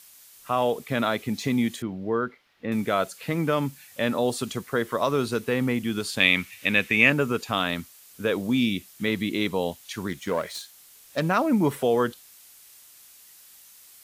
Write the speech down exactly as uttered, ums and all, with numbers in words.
How can I continue to work in God's kingdom, and also to pray for others that they may do the same, and at the end of the time, that we may be able to rejoice. And now we move forward